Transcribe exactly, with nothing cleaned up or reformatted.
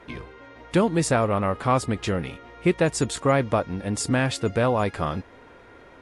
you. Don't miss out on our cosmic journey. Hit that subscribe button and smash the bell icon.